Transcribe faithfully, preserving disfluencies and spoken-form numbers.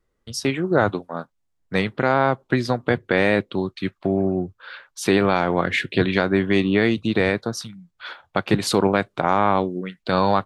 Nem ser julgado, mano. Nem pra prisão perpétua, tipo, sei lá, eu acho que ele já deveria ir direto, assim, pra aquele soro letal, ou então